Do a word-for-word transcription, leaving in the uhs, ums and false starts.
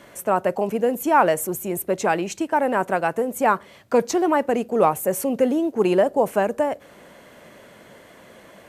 Strate confidențiale, susțin specialiștii care ne atrag atenția că cele mai periculoase sunt linkurile cu oferte